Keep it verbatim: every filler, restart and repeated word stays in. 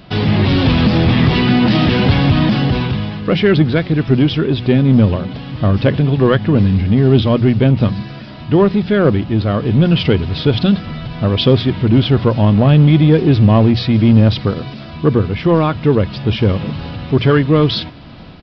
Fresh Air's executive producer is Danny Miller. Our technical director and engineer is Audrey Bentham. Dorothy Farabee is our administrative assistant. Our associate producer for online media is Molly C B Nesper. Roberta Shorrock directs the show. For Terry Gross,